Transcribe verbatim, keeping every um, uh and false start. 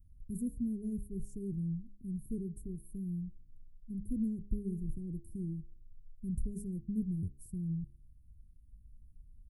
as if my life were shaven and fitted to a frame, and could not breathe without a key, and 'twas like midnight sun.